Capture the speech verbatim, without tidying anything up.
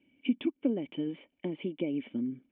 She took the letters as he gave them.